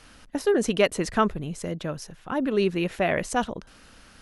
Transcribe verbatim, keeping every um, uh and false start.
"As soon as he gets his company," said Joseph, "I believe the affair is settled."